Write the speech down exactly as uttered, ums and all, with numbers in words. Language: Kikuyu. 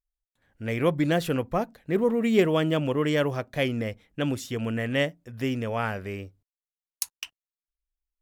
Nairobi National Park nĩruo rũriĩ rwa nyamũ rũrĩa rũhakaine na mũciĩ mũnene thĩinĩ wa thĩ.